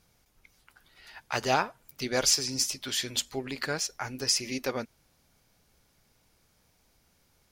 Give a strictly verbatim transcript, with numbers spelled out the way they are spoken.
Allà, diverses institucions públiques han decidit abandonar.